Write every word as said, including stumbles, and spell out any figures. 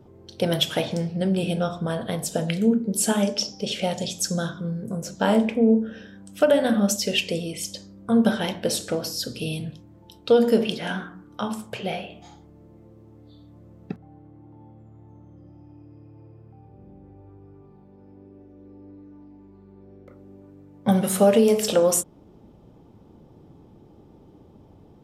Dementsprechend nimm dir hier nochmal ein, zwei Minuten Zeit, dich fertig zu machen, und sobald du vor deiner Haustür stehst und bereit bist loszugehen, drücke wieder auf Play. Und bevor du jetzt los